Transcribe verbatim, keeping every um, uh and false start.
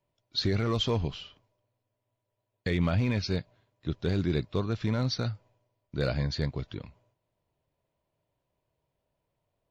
Cierre los ojos e imagínese que usted es el director de finanzas de la agencia en cuestión.